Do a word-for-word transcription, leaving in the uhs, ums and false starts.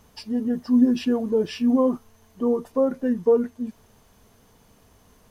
Czy nie czuje się na siłach do otwartej walki?